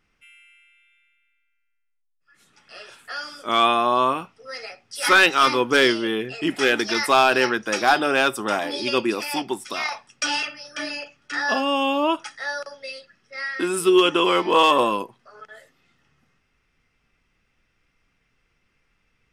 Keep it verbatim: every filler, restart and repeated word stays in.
Aww. Sing, Uncle Baby. He playing the guitar and everything. I know that's right. He gonna be a superstar. Aww. This is so adorable.